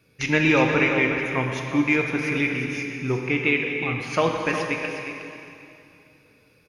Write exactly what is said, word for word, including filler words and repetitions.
Originally operated from studio facilities located on South Pacific